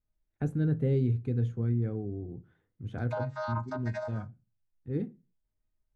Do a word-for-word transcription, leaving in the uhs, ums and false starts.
حاسس ان انا تايه كده شويه ومش عارف امشي فين وبتاع. ايه؟